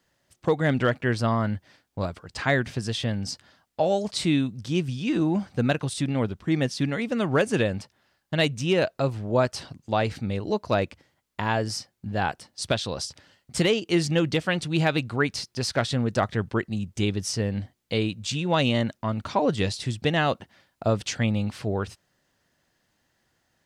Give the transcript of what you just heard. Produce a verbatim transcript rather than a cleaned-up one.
program directors on, we'll have retired physicians, all to give you, the medical student or the pre-med student or even the resident, an idea of what life may look like as that specialist. Today is no different. We have a great discussion with Doctor Brittany Davidson, a G Y N oncologist who's been out of training for